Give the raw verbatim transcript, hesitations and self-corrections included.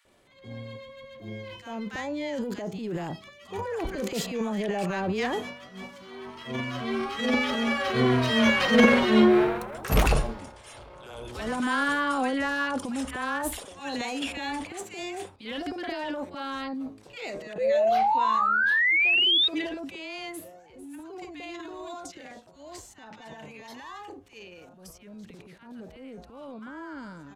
Campaña educativa. ¿Cómo nos protegemos de la rabia? Hola, ma, hola, ¿cómo estás? Hola, hija, ¿qué haces? Mira lo que me regaló Juan. ¿Qué te regaló Juan? Un perrito, mira lo que es. No te veo otra cosa para regalarte. Vos siempre quejándote de todo, ma.